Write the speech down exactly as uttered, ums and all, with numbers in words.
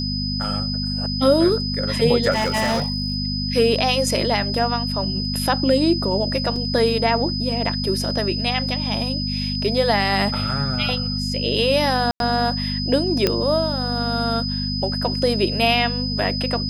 Ờ, Ừ, kiểu nó sẽ thì hỗ trợ kiểu sao là ấy? thì An sẽ làm cho văn phòng pháp lý của một cái công ty đa quốc gia đặt trụ sở tại Việt Nam chẳng hạn. Kiểu như là An À, sẽ ờ, đứng giữa ờ, một cái công ty Việt Nam và cái công